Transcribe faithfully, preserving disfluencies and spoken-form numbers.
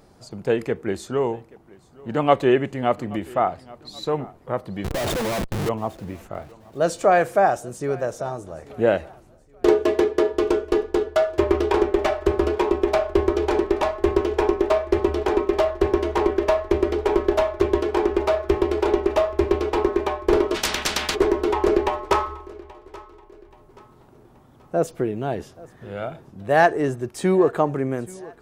Sometimes you can play slow. You don't have to, everything have to be fast. Some have to be fast, some have to, don't have to be fast. Let's try it fast and see what that sounds like. Yeah. That's pretty nice. Yeah. That is the two accompaniments